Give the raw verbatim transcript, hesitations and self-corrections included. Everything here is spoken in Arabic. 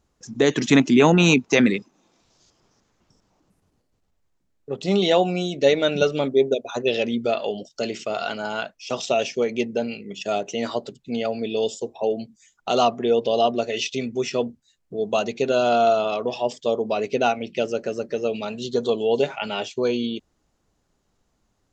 في بداية روتينك اليومي بتعمل ايه؟ روتيني اليومي دايما لازم بيبدأ بحاجة غريبة أو مختلفة. أنا شخص عشوائي جدا، مش هتلاقيني حاطط روتين يومي اللي هو الصبح أقوم ألعب رياضة، ألعب لك عشرين بوش أب، وبعد كده أروح أفطر، وبعد كده أعمل كذا كذا كذا، وما عنديش جدول واضح. أنا عشوائي.